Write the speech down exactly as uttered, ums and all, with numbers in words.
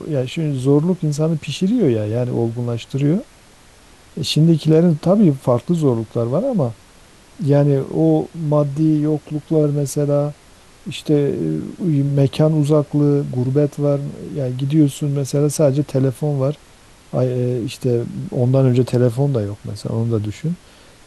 Ya şimdi zorluk insanı pişiriyor ya, yani olgunlaştırıyor. E şimdikilerin tabii farklı zorluklar var ama yani o maddi yokluklar mesela, işte e, mekan uzaklığı, gurbet var. Yani gidiyorsun mesela, sadece telefon var. Ay, e, işte ondan önce telefon da yok mesela, onu da düşün.